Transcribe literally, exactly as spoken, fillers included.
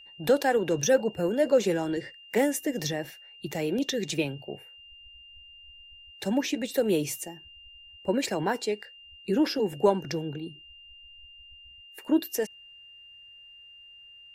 Dotarł do brzegu pełnego zielonych, gęstych drzew i tajemniczych dźwięków. To musi być to miejsce, pomyślał Maciek i ruszył w głąb dżungli. Wkrótce